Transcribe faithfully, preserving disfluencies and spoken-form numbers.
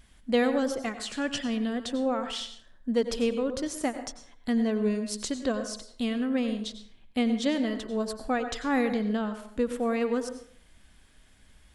There was extra china to wash, the table to set, and the rooms to dust and arrange, and Janet was quite tired enough before it was